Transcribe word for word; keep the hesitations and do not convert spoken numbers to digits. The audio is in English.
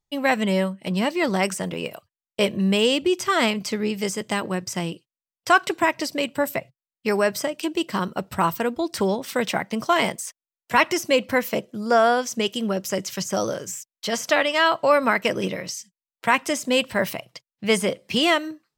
revenue and you have your legs under you, it may be time to revisit that website. Talk to Practice Made Perfect. Your website can become a profitable tool for attracting clients. Practice Made Perfect loves making websites for solos, just starting out or market leaders. Practice Made Perfect. Visit P M